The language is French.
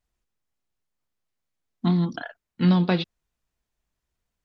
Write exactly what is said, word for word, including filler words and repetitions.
Mhm. Non, pas du